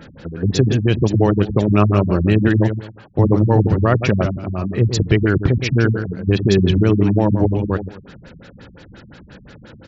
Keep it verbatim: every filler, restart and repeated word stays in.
This isn't just a war that's going on over in Israel or the war with Russia. Um, it's a bigger picture. This is really more World War